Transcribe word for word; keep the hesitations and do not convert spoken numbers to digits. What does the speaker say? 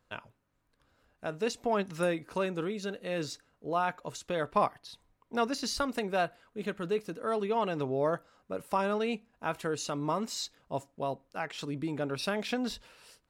now. At this point, they claim the reason is lack of spare parts. Now, this is something that we had predicted early on in the war, but finally, after some months of, well, actually being under sanctions,